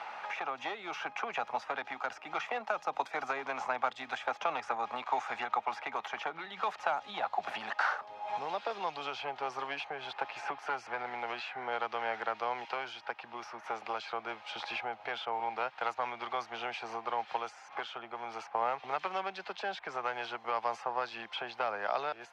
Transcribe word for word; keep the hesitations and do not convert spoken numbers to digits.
W Środzie już czuć atmosferę piłkarskiego święta, co potwierdza jeden z najbardziej doświadczonych zawodników wielkopolskiego trzecioligowca, Jakub Wilk. No na pewno duże święto. Zrobiliśmy już taki sukces, wyeliminowaliśmy Radomiak Radom i to już taki był sukces dla Środy. Przeszliśmy pierwszą rundę, teraz mamy drugą, zmierzymy się z Odrą Opole z pierwszoligowym zespołem. Na pewno będzie to ciężkie zadanie, żeby awansować i przejść dalej, ale jest